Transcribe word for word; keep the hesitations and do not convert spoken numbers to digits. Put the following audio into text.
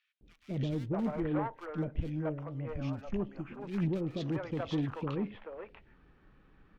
Eh ben, exemple, exemple la, la première, la première chose, c'est qu'on voit l'état de traitement historique.